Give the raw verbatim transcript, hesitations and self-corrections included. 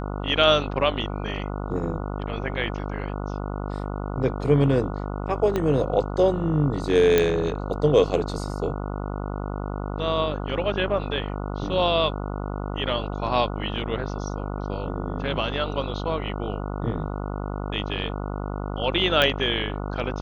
일한 보람이 있네. 예. 이런 생각이 들 때가 있지. 근데 그러면은 학원이면은 어떤 이제 어떤 걸 가르쳤었어? 나 여러 가지 해봤는데 수학이랑 과학 위주로 했었어. 그래서 음. 제일 많이 한 거는 수학이고, 음. 근데 이제 어린 아이들 가르치